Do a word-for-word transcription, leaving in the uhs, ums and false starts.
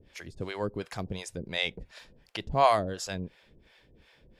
industry. So we work with companies that make guitars and